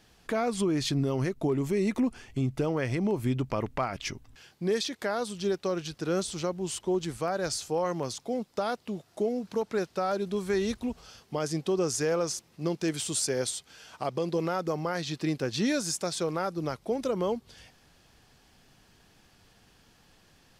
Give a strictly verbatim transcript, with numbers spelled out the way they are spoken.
Caso este não recolha o veículo, então é removido para o pátio. Neste caso, o Diretório de Trânsito já buscou de várias formas contato com o proprietário do veículo, mas em todas elas não teve sucesso. Abandonado há mais de trinta dias, estacionado na contramão,